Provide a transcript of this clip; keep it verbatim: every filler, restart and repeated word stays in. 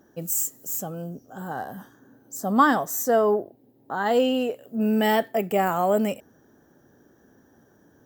It's some uh, some miles. So I met a gal in the